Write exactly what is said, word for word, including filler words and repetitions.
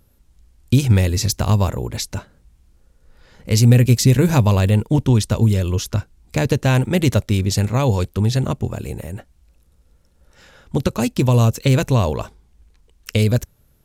ihmeellisestä avaruudesta. Esimerkiksi ryhävalaiden utuista ujellusta käytetään meditatiivisen rauhoittumisen apuvälineenä. Mutta kaikki valaat eivät laula. Eivät